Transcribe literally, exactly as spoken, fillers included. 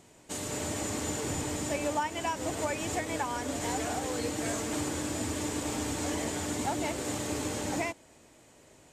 So you line it up before you turn it on. Okay. Okay.